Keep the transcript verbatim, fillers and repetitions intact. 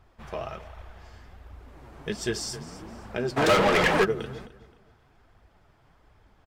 five. It's just, I just don't want to get rid of it.